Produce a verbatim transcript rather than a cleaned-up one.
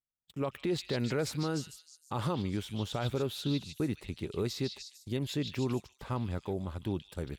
لۄکٹِس ٹینڈرس منٛز اَہَم یُس مُسافِرو سۭتۍ بٔرِتھ ہیٚکہِ ٲسِتھ، ییٚمہِ سۭتۍ جھوٗلُک تھم ہٮ۪کو محدوٗد تھٲوِتھ۔